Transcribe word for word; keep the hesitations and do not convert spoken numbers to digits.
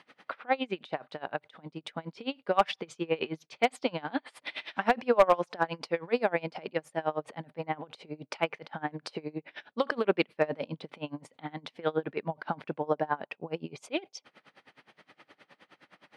crazy chapter of twenty twenty. Gosh, this year is testing us. I hope you are all starting to reorientate yourselves and have been able to take the time to look a little bit further into things and feel a little bit more comfortable about where you sit.